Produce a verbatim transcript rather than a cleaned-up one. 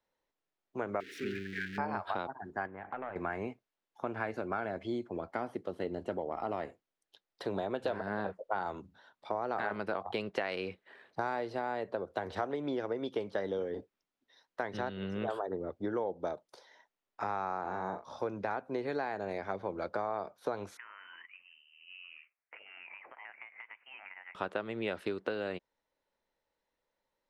เหมือนแบบ อืถ้าม ถามว่า อาหครับ ารจานเนี้ยอร่อยไหม คนไทยส่วนมากเลยอะพี่ ผมว่า เก้าสิบเปอร์เซ็นต์ น่ะจะบอกว่าอร่อย ถึงแม้มันอจะมาอะไรา ก็ตาม เพราะว่าเรา อา มันจะออกเกรงใจ ใช่ ๆ แต่แบบต่างชาติไม่มีครับ ไม่มีเกรงใจเลย ต่างอืชาติในที่เนี้ยหม มายถึงแบบยุโรปแบบ อ่า คน Dutch Netherlands อะไรอะครับผม แล้วก็ฝรั่ง เศ เขาจะไม่มีแบบฟิลเตอร์ อะไร